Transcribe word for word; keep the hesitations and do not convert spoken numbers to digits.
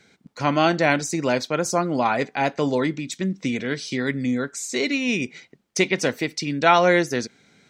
come on down to see Life's But a Song live at the Laurie Beechman Theater here in New York City. Tickets are fifteen dollars. There's